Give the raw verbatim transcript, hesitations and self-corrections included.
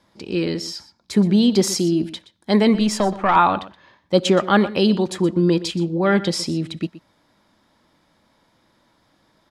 is to be deceived and then be so proud that you're unable to admit you were deceived.